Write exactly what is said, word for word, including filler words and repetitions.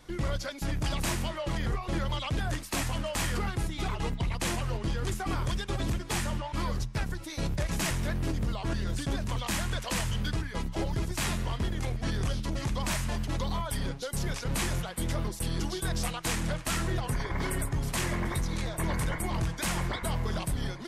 Emergency for your stuff around here. Round here, man, I'm dead. Stuff around here. Crime scene, I love man, I go around here. Mister Man, what you doing to the guys around here? Everything except dead people are here. The dead man, I'm better off in the grave. How you fi step my minimum wage? When two you go hospital, two go all here. Them chase them face like Nicolo scale. Do election, I come temporary out here. The real news, P G A. Fuck them one with them up like that, where you feel.